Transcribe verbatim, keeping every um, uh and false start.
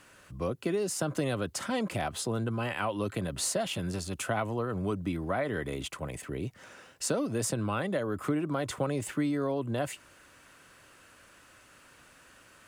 book, it is something of a time capsule into my outlook and obsessions as a traveler and would-be writer at age twenty-three. So, this in mind, I recruited my twenty-three-year-old nephew